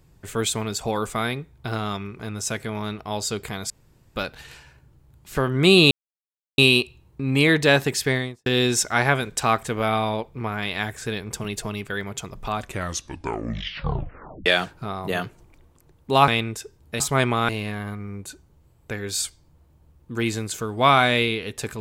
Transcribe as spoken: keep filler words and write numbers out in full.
The first one is horrifying, um, and the second one also kind of... But for me, near-death experiences, I haven't talked about my accident in twenty twenty very much on the podcast, but that was... Yeah, um, yeah. Lost my mind, and there's reasons for why it took a